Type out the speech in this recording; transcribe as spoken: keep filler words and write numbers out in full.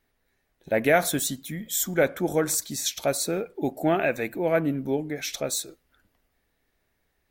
La gare se situe sous la Tucholskystraße, au coin avec Oranienburger Straße.